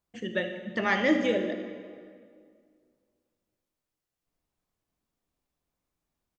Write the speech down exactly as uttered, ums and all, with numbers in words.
في البنك، انت مع الناس دي ولا لا؟